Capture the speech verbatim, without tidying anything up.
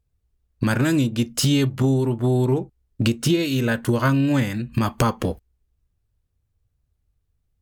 ma rangi gitye buru buru, gitye i latuka angwen ma purple.